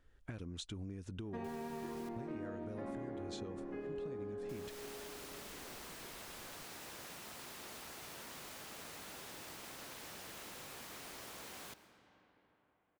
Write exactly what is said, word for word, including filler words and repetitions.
Adam still near the door. Lady Arabella found herself complaining of heat.